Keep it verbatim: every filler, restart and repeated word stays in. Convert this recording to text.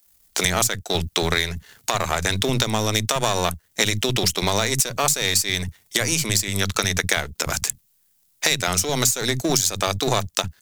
asekulttuuriin parhaiten tuntemallani tavalla, eli tutustumalla itse aseisiin ja ihmisiin, jotka niitä käyttävät. Heitä on Suomessa yli kuusisataatuhatta,